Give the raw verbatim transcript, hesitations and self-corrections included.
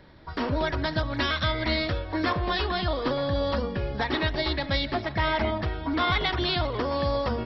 Uwar na zauna aure zan waiwayo, zan na gaida mai fasa karo malam Leo.